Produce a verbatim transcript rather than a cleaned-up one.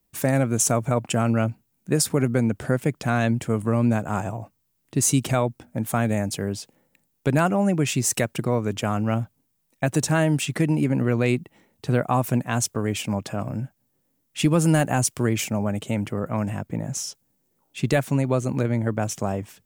Fan of the self-help genre, this would have been the perfect time to have roamed that aisle, to seek help and find answers. But not only was she skeptical of the genre, at the time she couldn't even relate to their often aspirational tone. She wasn't that aspirational when it came to her own happiness. She definitely wasn't living her best life,